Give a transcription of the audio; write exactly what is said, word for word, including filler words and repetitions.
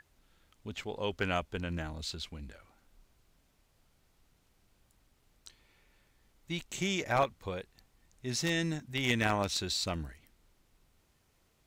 which will open up an analysis window. The key output is in the analysis summary.